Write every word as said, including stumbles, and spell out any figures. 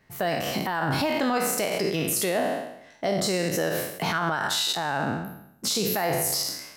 think, um, had the most stacked against her in terms of how much um, she faced